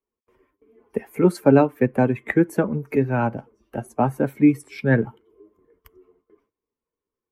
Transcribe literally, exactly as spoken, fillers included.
Der Flussverlauf wird dadurch kürzer und gerader, das Wasser fließt schneller.